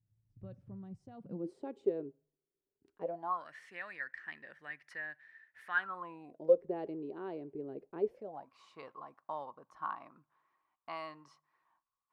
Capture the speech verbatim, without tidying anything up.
But for myself, it was such a, I don't know, a failure kind of, like to finally look that in the eye and be like, I feel like shit like all the time. And